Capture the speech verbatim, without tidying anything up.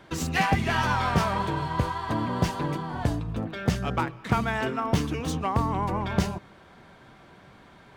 Scare y'all by coming on too strong.